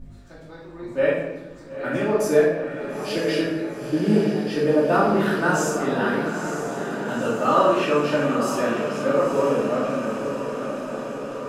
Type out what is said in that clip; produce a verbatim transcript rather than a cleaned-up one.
ואני רוצה שבן אדם נכנס אליי, הדבר הראשון שאני עושה, אני עושה בכל דבר שאני עושה,